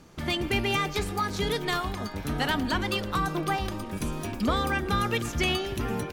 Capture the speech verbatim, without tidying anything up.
Thing, baby, I just want you to know that I'm loving you all the ways, more and more each day.